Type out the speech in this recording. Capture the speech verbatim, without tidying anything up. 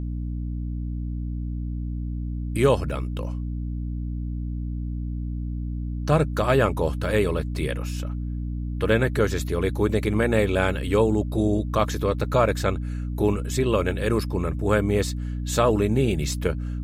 Johdanto. Tarkka ajankohta ei ole tiedossa. Todennäköisesti oli kuitenkin meneillään joulukuu kaksituhattakahdeksan, kun silloinen eduskunnan puhemies Sauli Niinistö